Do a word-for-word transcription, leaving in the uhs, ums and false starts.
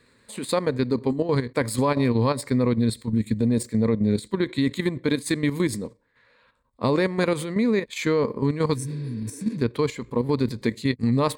саме для допомоги так званій Луганській Народній Республіці, Донецькій Народній Республіці, які він перед цим і визнав. Але ми розуміли, що у нього для того, щоб проводити такі наступи,